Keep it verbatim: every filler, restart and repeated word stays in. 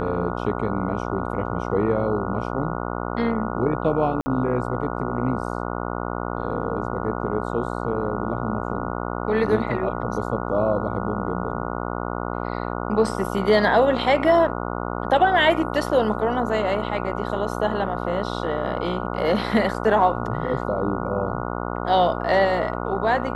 تشيكن مشوي، فراخ مشويه ومشروم، امم وطبعا السباجيتي بولونيز، آه، سباجيتي ريد صوص آه، باللحمه المفرومه. كل دول وانت بقى حلوين بصراحة. اتبسطت؟ اه بحبهم جدا يعني. بص يا سيدي، انا اول حاجه طبعا عادي بتسلق المكرونه زي اي حاجه، دي خلاص سهله ما فيهاش آه، ايه اختراعات. ما فيهاش تعقيد اه. اه آه، وبعد